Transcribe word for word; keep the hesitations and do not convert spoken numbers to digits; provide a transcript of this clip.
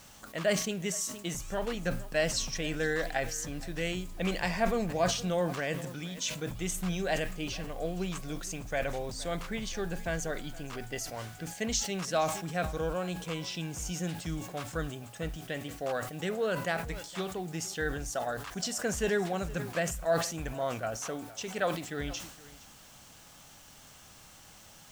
And I think this is probably the best trailer I've seen today. I mean, I haven't watched nor read Bleach, but this new adaptation always looks incredible, so I'm pretty sure the fans are eating with this one. To finish things off, we have Rurouni Kenshin Season two confirmed in twenty twenty-four, and they will adapt the Kyoto Disturbance arc, which is considered one of the best arcs in the manga, so check it out if you're interested.